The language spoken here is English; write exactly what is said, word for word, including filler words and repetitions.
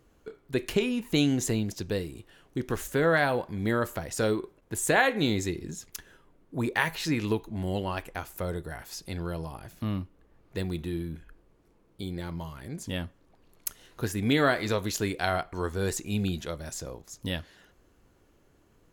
The key thing seems to be we prefer our mirror face. So the sad news is we actually look more like our photographs in real life mm. than we do in our minds. Yeah. Because the mirror is obviously a reverse image of ourselves. Yeah.